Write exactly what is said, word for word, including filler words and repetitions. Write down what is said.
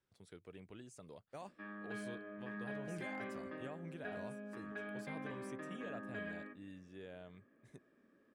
som ska ut på ringpolisen då. Ja. Och så, då hade hon, hon grät så. Ja, hon grät. Ja, fint. Och så hade de citerat henne i,